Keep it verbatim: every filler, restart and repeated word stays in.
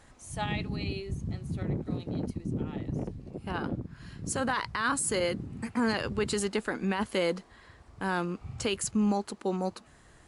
sideways and started growing into his eyes. Yeah. So that acid, which is a different method, um, takes multiple, multiple